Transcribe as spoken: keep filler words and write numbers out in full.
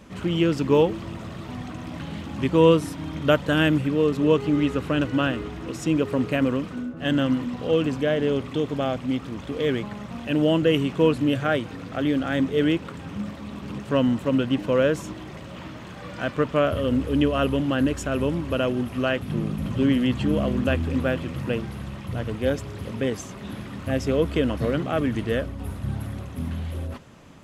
Three years ago, because that time he was working with a friend of mine, a singer from Cameroon, and um, all these guys, they would talk about me to, to Eric. And one day he calls me, "Hi, Alioune, I'm Eric from, from the Deep Forest. I prepare a, a new album, my next album, but I would like to do it with you. I would like to invite you to play like a guest, a bass." And I say, "Okay, no problem, I will be there."